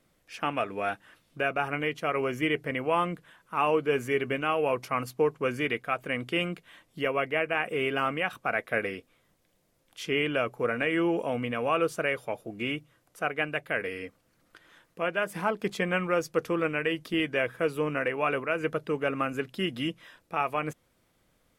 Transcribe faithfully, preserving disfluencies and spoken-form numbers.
شامل و د بهرنی چارو وزیر پنی وانگ او د زیربنا او ترانسپورت وزیر کاترین کینګ یو ګډه اعلامیه خبره کړې چې له کورنیو او مینوالو سره خواخوږي څرګنده کړې. په داسې حال کې چې نن ورځ په ټوله نړۍ کې د ښځو نړیواله ورځ په توګه لمانځل کیږي، په افغانستان